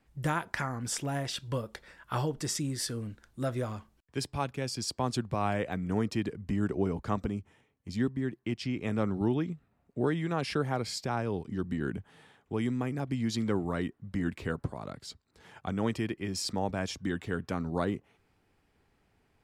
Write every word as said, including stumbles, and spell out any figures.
dot com slash book. I hope to see you soon. Love y'all. This podcast is sponsored by Anointed Beard Oil Company. Is your beard itchy and unruly? Or are you not sure how to style your beard? Well, you might not be using the right beard care products. Anointed is small batch beard care done right.